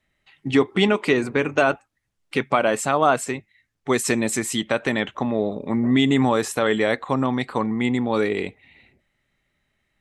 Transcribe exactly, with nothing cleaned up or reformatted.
Yo opino que es verdad que para esa base, pues se necesita tener como un mínimo de estabilidad económica, un mínimo de